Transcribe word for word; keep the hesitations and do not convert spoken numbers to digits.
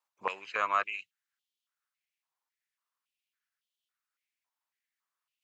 बहू से हमारी